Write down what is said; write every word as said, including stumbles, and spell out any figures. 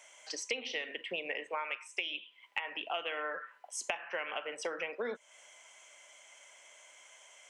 distinction between the Islamic State and the other spectrum of insurgent groups.